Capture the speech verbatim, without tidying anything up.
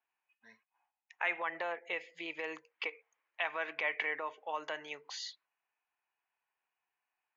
I wonder if we will get, ever get rid of all the nukes.